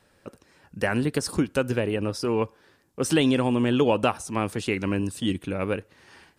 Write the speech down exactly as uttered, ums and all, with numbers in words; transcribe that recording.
Den lyckas skjuta dvärgen och så och slänger honom i en låda som han förseglar med en fyrklöver.